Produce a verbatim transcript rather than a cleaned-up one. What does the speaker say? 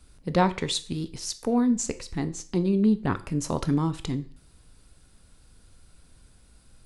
The doctor's fee is four and sixpence, and you need not consult him often.